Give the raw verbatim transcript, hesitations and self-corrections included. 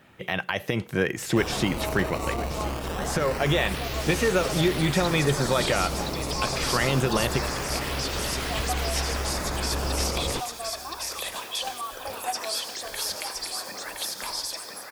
and I think they switch seats frequently. So again, this is a, you, you telling me this is like a, a transatlantic.